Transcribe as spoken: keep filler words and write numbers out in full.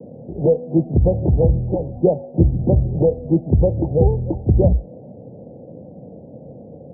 wet, get your bucket wet, yeah, get your bucket wet, get your bucket wet, yeah.